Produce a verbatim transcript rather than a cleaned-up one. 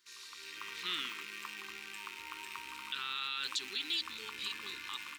Hmm. Uh, do we need more people up